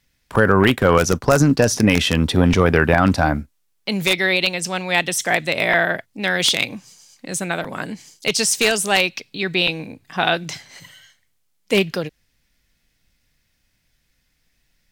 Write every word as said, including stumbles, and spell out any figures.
Puerto Rico is a pleasant destination to enjoy their downtime. Invigorating is one way I describe the air. Nourishing is another one. It just feels like you're being hugged. They'd go to